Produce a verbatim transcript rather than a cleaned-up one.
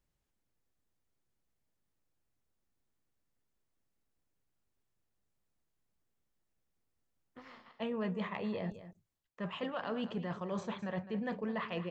ايوه دي حقيقة. طب حلو قوي كده، خلاص احنا رتبنا كل حاجة.